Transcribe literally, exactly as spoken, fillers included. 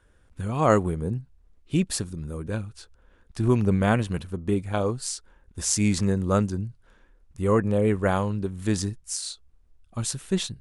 There are women, heaps of them no doubt, to whom the management of a big house, the season in London, the ordinary round of visits, are sufficient.